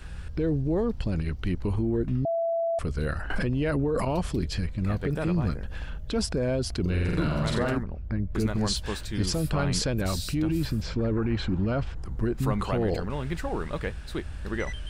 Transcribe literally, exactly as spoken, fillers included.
There were plenty of people who were for there, and yet we're awfully taken up in England, just as to make uh, right, thank goodness, they sometimes send out beauties and celebrities who left the Britain from cold. Primary terminal and control room. Okay, sweet. Here we go.